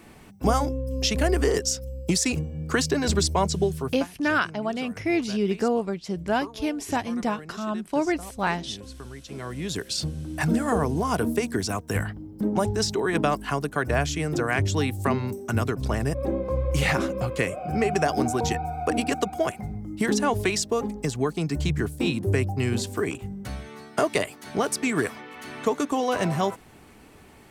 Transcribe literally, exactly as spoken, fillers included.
Well, she kind of is. You see, Kristen is responsible for... If not, I want to encourage you to go over to thekimsutton.com forward slash... from reaching our users. And there are a lot of fakers out there. Like this story about how the Kardashians are actually from another planet. Yeah, okay, maybe that one's legit, but you get the point. Here's how Facebook is working to keep your feed fake news free. Okay, let's be real. Coca-Cola and health...